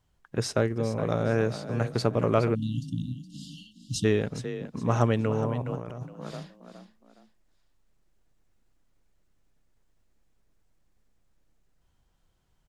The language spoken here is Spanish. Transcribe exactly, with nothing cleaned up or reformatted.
Exacto, ahora es una excusa para hablar con ellos. Sí, más a menudo, ¿verdad?